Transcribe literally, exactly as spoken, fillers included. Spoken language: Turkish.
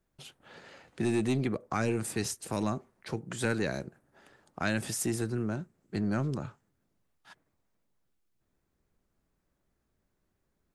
Bir de dediğim gibi Iron Fist falan çok güzel yani. Iron Fist'i izledin mi? Bilmiyorum da.